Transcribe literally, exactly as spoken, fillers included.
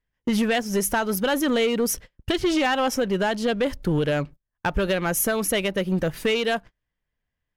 de diversos estados brasileiros prestigiaram a solenidade de abertura. A programação segue até quinta-feira,